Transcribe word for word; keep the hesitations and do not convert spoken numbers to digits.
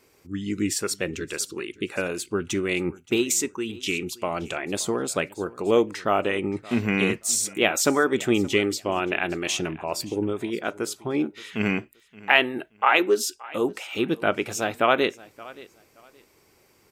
really suspend your disbelief, because we're doing basically James Bond dinosaurs. Like, we're globe-trotting. Mm-hmm. It's, yeah, somewhere between James Bond and a Mission Impossible movie at this point. Mm-hmm. And I was okay with that, because I thought it